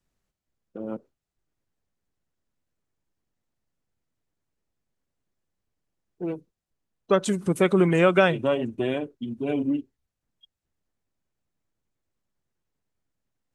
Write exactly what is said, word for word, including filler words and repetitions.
Euh, euh, Toi, tu préfères que le meilleur gagne. Inter, Inter, oui.